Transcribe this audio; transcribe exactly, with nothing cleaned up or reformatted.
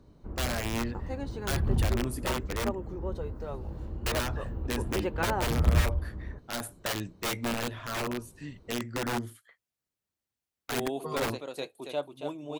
para ir a escuchar música diferente. Desde el rock hasta el techno, el house, el groove. Uf, pero, pero se escucha muy, muy